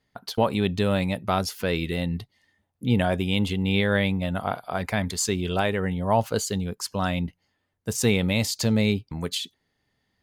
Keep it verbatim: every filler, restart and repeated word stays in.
what you were doing at BuzzFeed and, you know, the engineering. And I, I came to see you later in your office and you explained the C M S to me, which